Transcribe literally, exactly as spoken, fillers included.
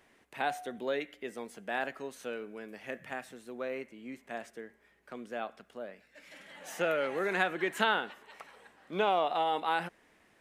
Pastor Blake is on sabbatical, so when the head pastor's away, the youth pastor comes out to play. So we're going to have a good time. No, um, I